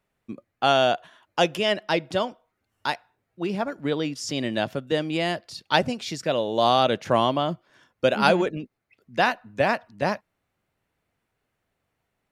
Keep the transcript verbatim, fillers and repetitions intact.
Uh, again, I don't. I we haven't really seen enough of them yet. I think she's got a lot of trauma, but mm-hmm. I wouldn't. That that that.